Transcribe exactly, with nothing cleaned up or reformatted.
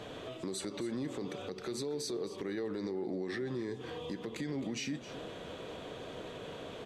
Но святой Нифонт отказался от проявленного уважения и покинул учить.